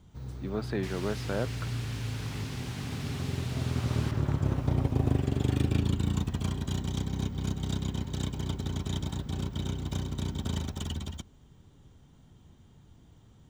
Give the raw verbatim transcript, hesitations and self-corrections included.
E você jogou essa época?